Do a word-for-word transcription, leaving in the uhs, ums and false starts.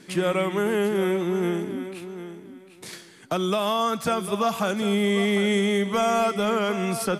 كرمك ألا تفضحني بعد أن ستر